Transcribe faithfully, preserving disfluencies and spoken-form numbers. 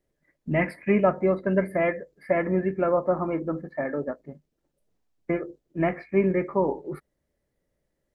Next reel आती है, उसके अंदर सैड सैड म्यूजिक लगा होता है, हम एकदम से सैड हो जाते हैं। फिर नेक्स्ट रील देखो,